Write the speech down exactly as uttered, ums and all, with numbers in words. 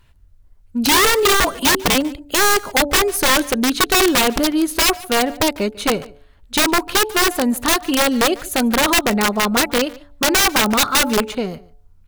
GNU ePrint એ એક open source digital library software package છે જે મુખ્યત્વે સંસ્થાકીય લેખ સંગ્રહો બનાવવા માટે બનાવવામાં આવ્યું છે.